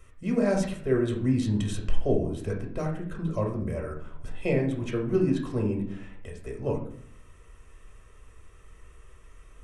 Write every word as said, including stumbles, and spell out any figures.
You ask if there is reason to suppose that the doctor comes out of the matter with hands which are really as clean as they look.